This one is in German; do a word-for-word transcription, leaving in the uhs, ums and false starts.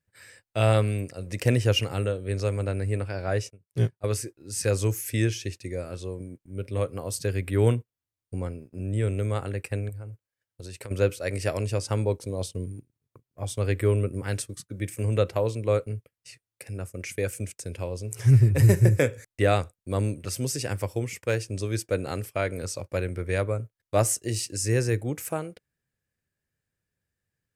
Ähm, also die kenne ich ja schon alle. Wen soll man dann hier noch erreichen? Ja. Aber es ist ja so vielschichtiger. Also mit Leuten aus der Region, wo man nie und nimmer alle kennen kann. Also ich komme selbst eigentlich ja auch nicht aus Hamburg, sondern aus, einem, aus einer Region mit einem Einzugsgebiet von hunderttausend Leuten. Ich kenne davon schwer fünfzehntausend. Ja, man, das muss ich einfach rumsprechen, so wie es bei den Anfragen ist, auch bei den Bewerbern. Was ich sehr, sehr gut fand,